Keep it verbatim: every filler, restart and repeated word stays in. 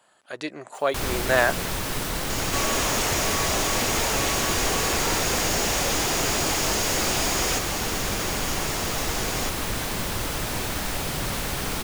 I didn't quite mean that.